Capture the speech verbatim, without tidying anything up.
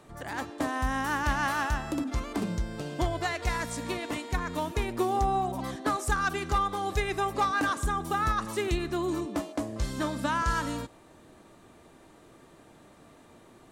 tratar. Um peguete que brinca comigo não sabe como vive um coração partido. Não vale.